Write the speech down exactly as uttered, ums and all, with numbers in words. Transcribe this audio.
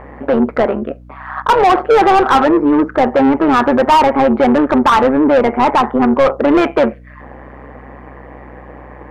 Paint करेंगे। अब mostly अगर हम अवन यूज करते हैं तो यहाँ पे बता रखा है, एक जनरल कंपैरिजन दे रखा है ताकि हमको रिलेटिव